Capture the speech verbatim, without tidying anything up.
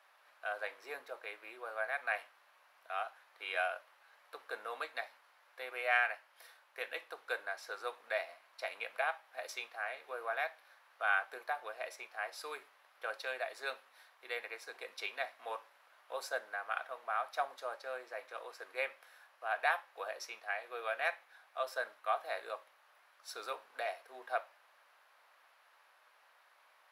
uh, dành riêng cho cái ví Wirenet này. Đó, thì uh, tokenomics này, tê bê a này, tiện ích token là sử dụng để trải nghiệm đáp hệ sinh thái Wirenet và tương tác với hệ sinh thái Sui, trò chơi đại dương. Thì đây là cái sự kiện chính này. Một, Ocean là mã thông báo trong trò chơi dành cho Ocean Game, và đáp của hệ sinh thái Wirenet. Ocean có thể được sử dụng để thu thập